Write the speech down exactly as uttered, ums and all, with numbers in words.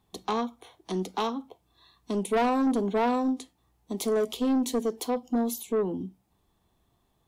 and up and up and round and round until I came to the topmost room.